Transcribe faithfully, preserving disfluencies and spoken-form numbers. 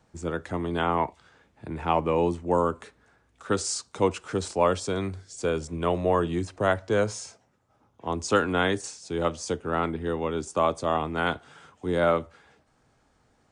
that are coming out and how those work. Chris, Coach Chris Larson says no more youth practice on certain nights, so you have to stick around to hear what his thoughts are on that. We have